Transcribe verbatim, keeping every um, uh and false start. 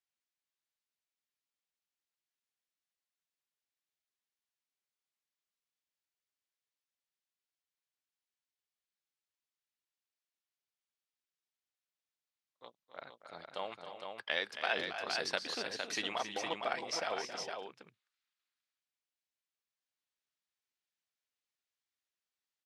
Então, então é disparado. Você sabe que você precisa de uma bomba para iniciar a outra. Iniciar a outra.